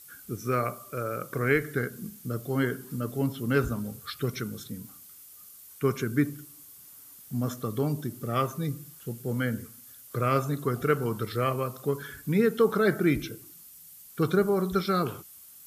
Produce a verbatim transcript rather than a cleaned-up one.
za projekte na koje na koncu ne znamo što ćemo s njima. To će biti mastodonti prazni, po meni, prazni koje treba održavati. Nije to kraj priče, to treba održavati.